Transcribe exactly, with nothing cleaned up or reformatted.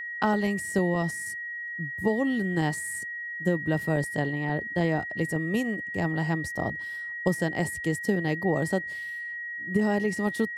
Alingsås, Bollnäs dubbla föreställningar där jag, liksom min gamla hemstad, och sen Eskilstuna igår. Så att det har liksom varit så